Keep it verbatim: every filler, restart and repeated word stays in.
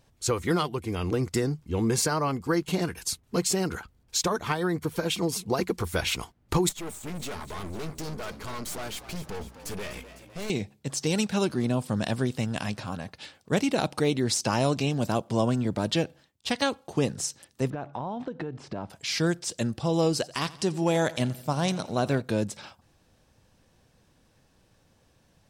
So if you're not looking on LinkedIn, you'll miss out on great candidates like Sandra. Start hiring professionals like a professional. Post your free job on linkedin dot com slash people today. Hey, it's Danny Pellegrino from Everything Iconic. Ready to upgrade your style game without blowing your budget? Check out Quince. They've got all the good stuff, shirts and polos, activewear, and fine leather goods,